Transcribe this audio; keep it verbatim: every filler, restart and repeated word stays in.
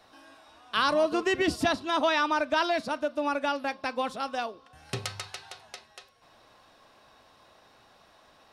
আরো যদি বিশ্বাস না হয় আমার গালের সাথে তোমার গালটা একটা ঘষা দাও।